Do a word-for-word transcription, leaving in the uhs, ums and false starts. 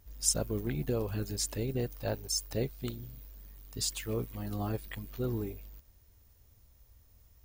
Saburido has stated that Steffi destroyed my life completely.